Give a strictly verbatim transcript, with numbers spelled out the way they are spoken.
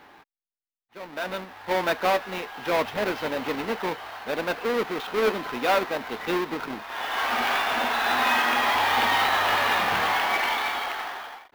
John Lennon, Paul McCartney, George Harrison en Jimmy Nicol werden met oorverscheurend gejuich en gegil begroet.